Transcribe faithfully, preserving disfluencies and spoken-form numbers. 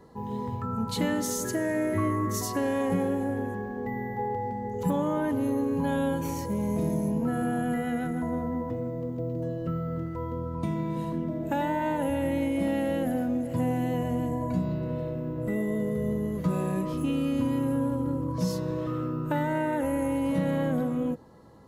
Just answer, wanting nothing now. I am head over heels. I am